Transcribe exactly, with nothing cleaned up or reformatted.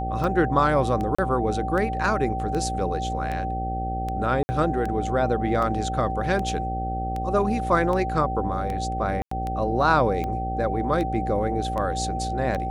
A hundred miles on the river was a great outing for this village lad. Nine hundred was rather beyond his comprehension, although he finally compromised by allowing that we might be going as far as Cincinnati.